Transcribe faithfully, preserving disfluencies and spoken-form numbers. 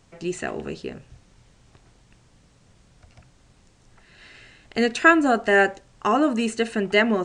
Lisa over here. And it turns out that all of these different demos